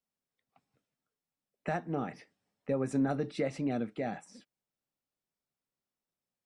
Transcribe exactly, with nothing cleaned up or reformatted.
That night, there was another jetting out of gas.